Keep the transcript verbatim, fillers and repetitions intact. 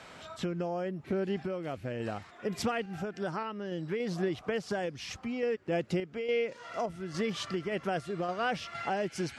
zu neun für die Bürgerfelder. Im zweiten Viertel Hameln wesentlich besser im Spiel. Der T B offensichtlich etwas überrascht, als es